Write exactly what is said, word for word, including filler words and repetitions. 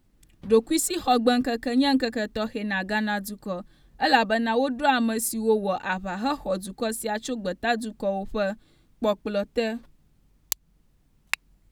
Ɖokuisixɔgbeŋkeke nye ŋkeke tɔxɛ na Ghana dukɔ, elabena woɖo ame siwo wɔ aʋa hexɔ dukɔ sia tso gbetadukɔwo ƒe kpɔkplɔ te.